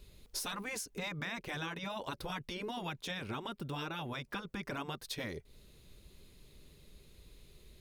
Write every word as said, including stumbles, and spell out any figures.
Service એ બે ખેલાડીઓ અથવા ટીમો વચ્ચે રમત દ્વારા વૈકલ્પિક રમત છે.